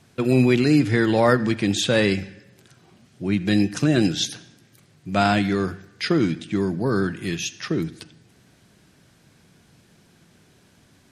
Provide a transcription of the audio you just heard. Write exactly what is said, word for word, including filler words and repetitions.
That when we leave here, Lord, we can say, we've been cleansed by your truth. Your word is truth.